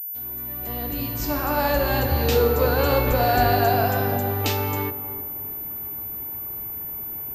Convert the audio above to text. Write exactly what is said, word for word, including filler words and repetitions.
Any tie that you will bear.